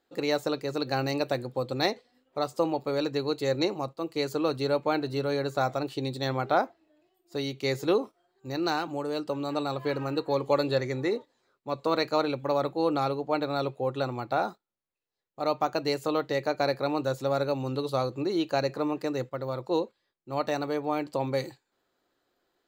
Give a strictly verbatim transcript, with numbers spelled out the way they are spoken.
క్రియాశీల కేసులు గణనీయంగా తగ్గిపోతున్నాయి. ప్రస్తుతం ముప్పై వేల దిగువ చేరినాయి. మొత్తం కేసుల్లో జీరో పాయింట్ జీరో ఏడు శాతానికి క్షీణించినాయి అన్నమాట. సో ఈ కేసులు నిన్న మూడు వేల తొమ్మిది వందల నలభై ఏడు మంది కోలుకోవడం జరిగింది. మొత్తం రికవరీలు ఇప్పటి వరకు నాలుగు పాయింట్ ఇరవై నాలుగు కోట్లు అనమాట. మరో పక్క దేశంలో టీకా కార్యక్రమం దశల వారీగా ముందుకు సాగుతుంది. ఈ కార్యక్రమం కింద ఇప్పటి వరకు నూట ఎనభై పాయింట్ తొంభై